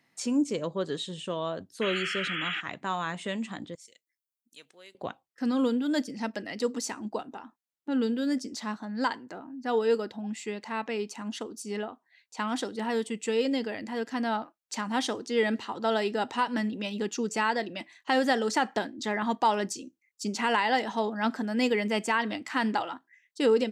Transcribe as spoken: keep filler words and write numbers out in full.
清洁或者是说做一些什么海报啊宣传这些也不会管。可能伦敦的警察本来就不想管吧，那伦敦的警察很懒的。你知道我有个同学他被抢手机了，抢了手机他就去追那个人，他就看到抢他手机的人跑到了一个 apartment 里面，一个住家的里面，他就在楼下等着，然后报了警。警察来了以后，然后可能那个人在家里面看到了，就有一点